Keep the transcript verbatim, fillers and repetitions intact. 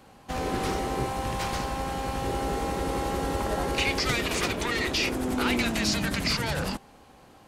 Keep driving for the bridge. I got this under control.